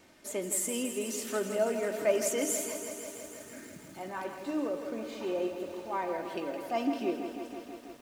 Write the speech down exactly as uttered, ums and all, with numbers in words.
and see these familiar faces, and I do appreciate the choir here. Thank you.